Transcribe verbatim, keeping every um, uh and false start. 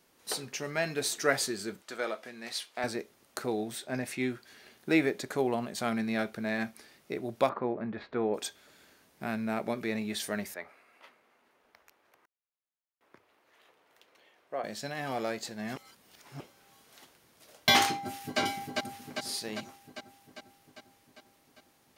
some tremendous stresses of developing this as it cools, and if you leave it to cool on its own in the open air, it will buckle and distort and uh, won't be any use for anything. Right, it's an hour later now. Let's see.